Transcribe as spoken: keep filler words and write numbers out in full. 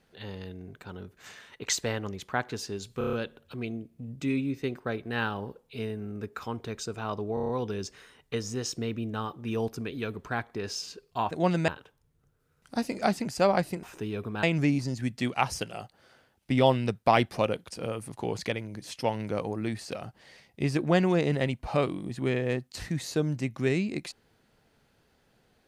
and kind of expand on these practices. But I mean, do you think right now, in the context of how the world is, is this maybe not the ultimate yoga practice off one of the mat? I think I think so. I think the yoga mat. Main reasons we do asana, beyond the byproduct of, of course, getting stronger or looser, is that when we're in any pose, we're to some degree. Ex-